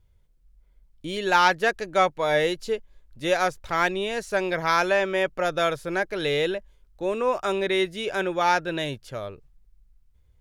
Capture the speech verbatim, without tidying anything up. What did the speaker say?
ई लाजक गप अछि जे स्थानीय सङ्ग्रहालयमे प्रदर्शनक लेल कोनो अङ्ग्रेजी अनुवाद नहि छल।